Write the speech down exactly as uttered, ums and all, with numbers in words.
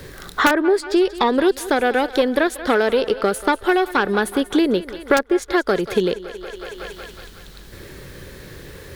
ହରମୁସଜୀ ଅମୃତସରର କେନ୍ଦ୍ରସ୍ଥଳରେ ଏକ ସଫଳ pharmacy clinic ପ୍ରତିଷ୍ଠା କରିଥିଲେ।